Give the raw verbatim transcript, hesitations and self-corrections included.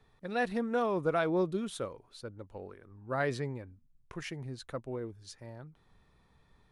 "And let him know that I will do so," said Napoleon, rising and pushing his cup away with his hand.